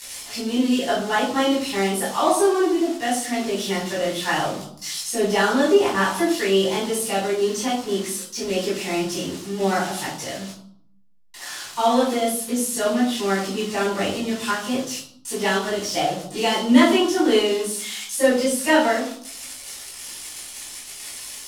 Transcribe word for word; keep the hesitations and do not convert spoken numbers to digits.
community of like-minded parents that also want to be the best parent they can for their child. So download the app for free and discover new techniques to make your parenting more effective. All of this is so much more to be found right in your pocket, so download it today. You got nothing to lose, so discover